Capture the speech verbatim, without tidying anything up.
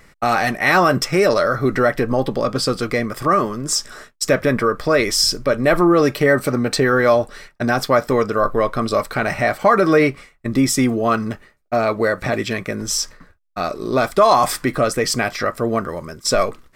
Uh, and Alan Taylor, who directed multiple episodes of Game of Thrones, stepped in to replace, but never really cared for the material, and that's why Thor the Dark World comes off kind of half-heartedly, and D C won uh, where Patty Jenkins uh, left off because they snatched her up for Wonder Woman. So